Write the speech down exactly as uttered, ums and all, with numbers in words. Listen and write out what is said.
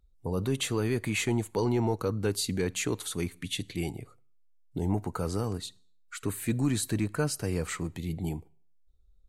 Молодой человек еще не вполне мог отдать себе отчет в своих впечатлениях, но ему показалось, что в фигуре старика, стоявшего перед ним,